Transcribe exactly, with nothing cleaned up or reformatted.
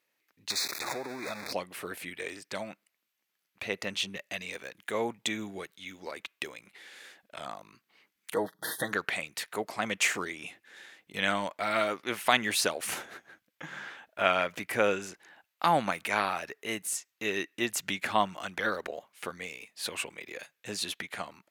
just totally unplug for a few days. Don't pay attention to any of it. Go do what you like doing. Um, go finger paint. Go climb a tree. You know, uh, find yourself. uh, because, oh my God, it's it, it's become unbearable for me. Social media has just become